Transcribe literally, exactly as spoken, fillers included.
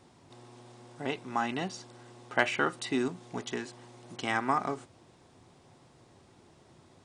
right, minus pressure of two, which is gamma of